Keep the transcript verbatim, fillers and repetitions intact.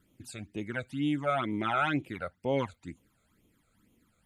integrativa, ma anche i rapporti